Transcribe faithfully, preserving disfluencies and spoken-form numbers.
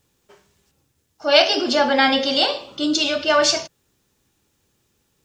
खोया की गुजिया बनाने के लिए किन चीजों की आवश्यकता